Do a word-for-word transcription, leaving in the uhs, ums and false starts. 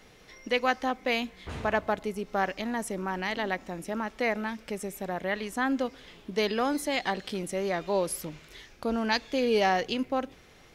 de Guatapé para participar en la Semana de la Lactancia Materna que se estará realizando del once al quince de agosto, con una actividad importante